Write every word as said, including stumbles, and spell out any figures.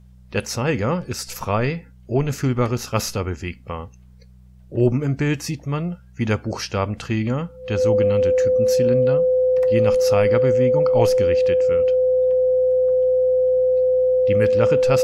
Der Zeiger ist frei, ohne fühlbares Raster bewegbar. Oben im Bild sieht man, wie der Buchstabenträger, der sogenannte Typenzylinder, je nach Zeigerbewegung ausgerichtet wird. Die mittlere Taste